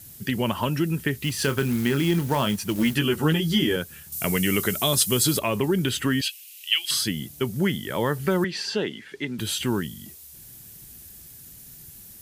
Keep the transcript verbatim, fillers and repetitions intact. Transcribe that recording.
the one hundred fifty-seven million rides that we deliver in a year, and when you look at us versus other industries, you'll see that we are a very safe industry.